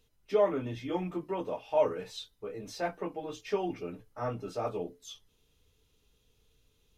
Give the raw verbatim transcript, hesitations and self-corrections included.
John and his younger brother Horace were inseparable as children and as adults.